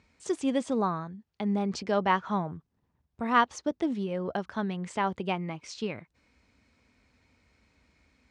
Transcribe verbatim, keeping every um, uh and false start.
to see the salon and then to go back home, perhaps with the view of coming south again next year.